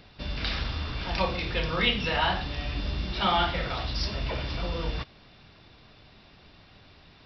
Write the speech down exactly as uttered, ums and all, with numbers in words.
I hope you can read that. Uh, here, I'll just make it a little